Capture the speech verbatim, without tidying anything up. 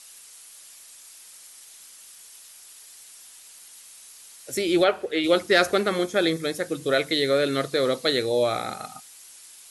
Sí, igual, igual te das cuenta mucho de la influencia cultural que llegó del norte de Europa, llegó a,